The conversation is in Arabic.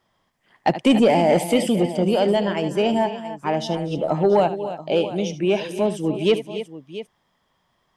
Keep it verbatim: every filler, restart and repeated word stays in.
ابتدي اسسه بالطريقه اللي انا عايزاها علشان يبقى هو آه، مش بيحفظ وبيفهم